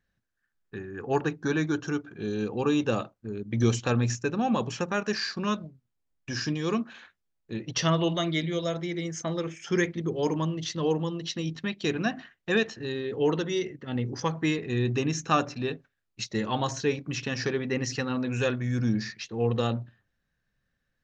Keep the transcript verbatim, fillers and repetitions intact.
E, oradaki göle götürüp e, orayı da e, bir göstermek istedim ama bu sefer de şuna düşünüyorum. E, İç Anadolu'dan geliyorlar diye de insanları sürekli bir ormanın içine ormanın içine itmek yerine evet e, orada bir hani ufak bir e, deniz tatili işte Amasra'ya gitmişken şöyle bir deniz kenarında güzel bir yürüyüş işte oradan